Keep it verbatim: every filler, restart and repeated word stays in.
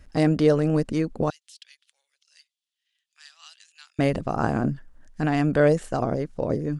I am dealing with you quite straightforwardly. My heart is not made of iron, and I am very sorry for you.